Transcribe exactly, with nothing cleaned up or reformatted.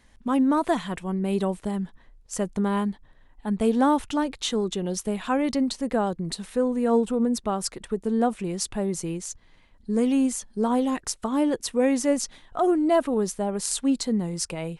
"My mother had one made of them," said the man, and they laughed like children as they hurried into the garden to fill the old woman's basket with the loveliest posies. Lilies, lilacs, violets, roses, oh, never was there a sweeter nosegay.